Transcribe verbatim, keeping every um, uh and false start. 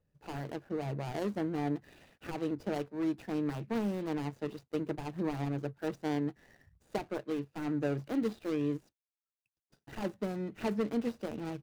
part of who I was, and then having to like retrain my brain and also just think about who I am as a person separately from those industries has been has been interesting. I